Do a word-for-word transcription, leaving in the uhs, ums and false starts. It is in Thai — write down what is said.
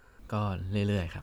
ก็เรื่อยๆครับ